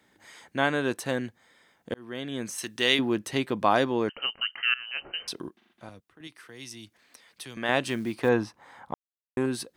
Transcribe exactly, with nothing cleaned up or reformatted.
Nine out of ten Iranians today would take a Bible or something like that. It's uh, pretty crazy to imagine, because on the news